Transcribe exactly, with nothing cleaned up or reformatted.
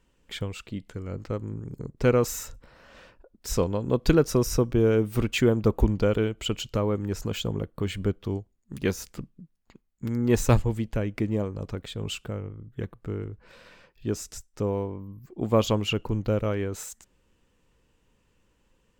książki i tyle. Tam teraz co? No, no tyle, co sobie wróciłem do Kundery, przeczytałem Nieznośną lekkość bytu. Jest niesamowita i genialna ta książka. Jakby jest to... Uważam, że Kundera jest